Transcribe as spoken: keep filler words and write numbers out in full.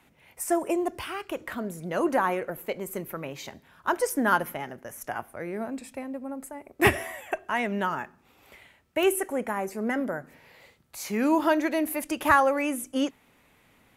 So in the packet comes no diet or fitness information. I'm just not a fan of this stuff. Are you understanding what I'm saying? I am not. Basically, guys, remember, two hundred fifty calories eat